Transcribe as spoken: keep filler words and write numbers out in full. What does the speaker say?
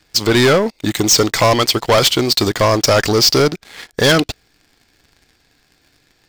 this video. You can send comments or questions to the contact listed, and